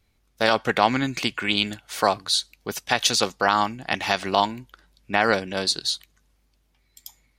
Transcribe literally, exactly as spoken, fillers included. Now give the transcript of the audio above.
They are predominantly green frogs, with patches of brown and have long, narrow noses.